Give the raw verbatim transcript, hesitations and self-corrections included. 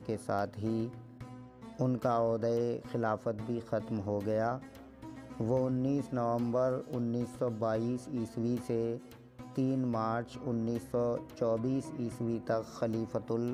के साथ ही उनका ओहदे खिलाफत भी ख़त्म हो गया। वो उन्नीस नवंबर उन्नीस सौ बाईस ईस्वी से तीन मार्च उन्नीस सौ चौबीस ईस्वी तक खलीफतुल